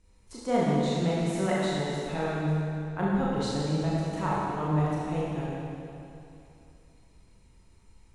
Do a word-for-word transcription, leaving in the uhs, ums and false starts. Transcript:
Students should make a selection of his poems and publish them in better type and on better paper.